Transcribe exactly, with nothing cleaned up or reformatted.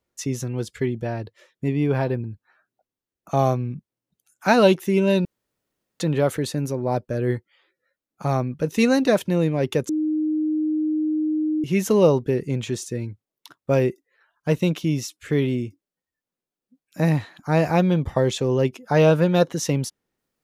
season was pretty bad. Maybe you had him. Um, I like Thielen. And Jefferson's a lot better. Um, but Thielen definitely might get. He's a little bit interesting, but I think he's pretty. Eh, I I'm impartial. Like I have him at the same